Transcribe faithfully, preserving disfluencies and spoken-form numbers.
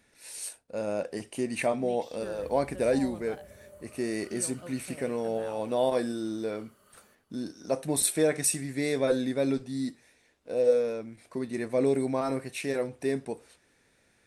eh, e che diciamo, eh, o anche della Juve, e che esemplificano, no, il- l'atmosfera che si viveva, il livello di, ehm, come dire, valore umano che c'era un tempo.